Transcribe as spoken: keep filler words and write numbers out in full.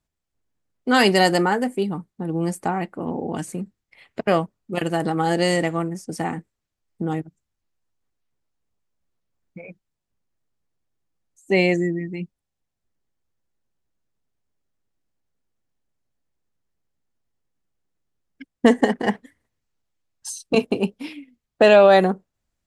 No, y de las demás de fijo, algún Stark o, o así. Pero, ¿verdad? La madre de dragones, o sea, no hay. Sí, sí, sí, sí. Sí. Sí. Pero bueno.